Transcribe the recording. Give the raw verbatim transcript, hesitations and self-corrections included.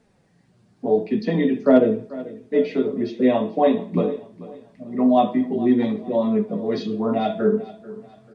We'll continue to try to, try to make sure that we stay on point, but we don't want people leaving feeling like the voices were not heard.